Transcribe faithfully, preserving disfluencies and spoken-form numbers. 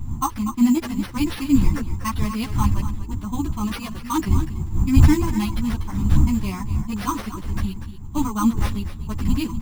Often, in the midst of his greatest vision year, after a day of conflict with the whole diplomacy of the continent, he returned that night to his apartment, and there, exhausted with fatigue, overwhelmed with sleep, what could he do?